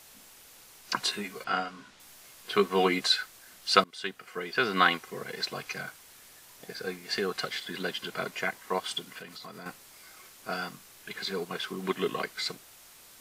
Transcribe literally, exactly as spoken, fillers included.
to um, to avoid some super freeze. There's a name for it. It's like a, it's a you see it'll touch these legends about Jack Frost and things like that, um, because it almost would look like some